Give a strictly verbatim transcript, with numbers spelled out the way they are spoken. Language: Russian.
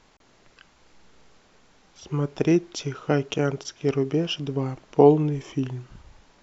смотреть тихоокеанский рубеж два полный фильм